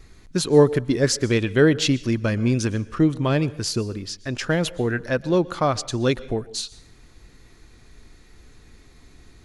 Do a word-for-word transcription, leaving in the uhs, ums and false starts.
This ore could be excavated very cheaply by means of improved mining facilities and transported at low cost to lake ports.